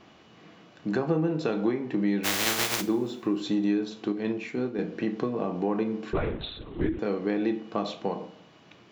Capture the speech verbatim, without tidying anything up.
Governments are going to be reviewing those procedures to ensure that people are boarding flights with a valid passport.